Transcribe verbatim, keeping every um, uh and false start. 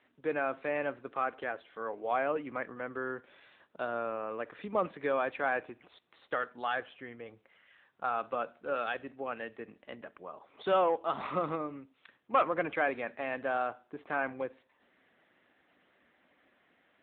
been a fan of the podcast for a while, you might remember, uh, like a few months ago, I tried to start live streaming, uh, but uh, I did one, it didn't end up well. So, um, but we're going to try it again, and uh, this time with